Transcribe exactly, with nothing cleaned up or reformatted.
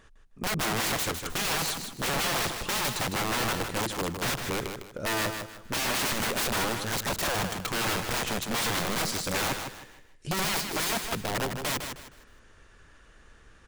Maybe a racist class, but always positively not the case with a doctor. Uh, when I see the others, has continued to clear the patient's mind when necessary. He has laughed about it, but